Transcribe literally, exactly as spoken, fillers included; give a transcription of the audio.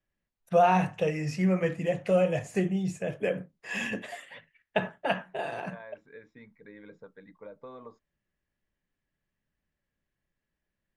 Basta, y encima me tirás todas las cenizas. la- Ah, es, es increíble esa película. Todos los